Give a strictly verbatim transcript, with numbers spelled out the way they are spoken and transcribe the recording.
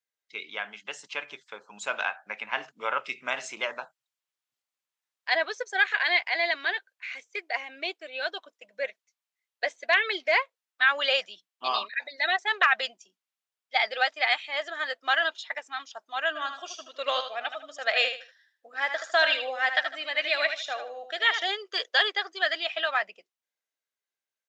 يعني مش بس تشاركي في في مسابقة، لكن هل جربتِ تمارسي لعبة؟ أنا بُص بصراحة أنا أنا لمّا أنا حسيت بأهمية الرياضة كنت كبرت، بس باعمل ده مع ولادي، يعني آه. باعمل ده مثلًا مع بنتي، لأ دلوقتي لأ إحنا لازم هنتمرن، ما فيش حاجة اسمها مش هاتمرن، وهنخش بطولات وهناخد مسابقات، وهتخسري وهتاخدي ميدالية وحشة وكده عشان تقدري تاخدي ميدالية حلوة بعد كده.